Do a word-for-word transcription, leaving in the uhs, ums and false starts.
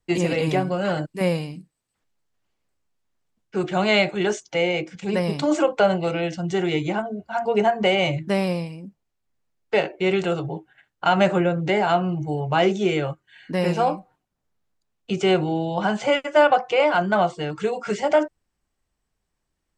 그 예, 제가 얘기한 예. 거는 네, 그 병에 걸렸을 때 그 병이 네, 고통스럽다는 거를 전제로 얘기한 한 거긴 한데, 네, 그러니까 예를 들어서 뭐, 암에 걸렸는데, 암 뭐, 말기예요. 네, 그래서 이제 뭐, 한 세 달밖에 안 남았어요. 그리고 그 세 달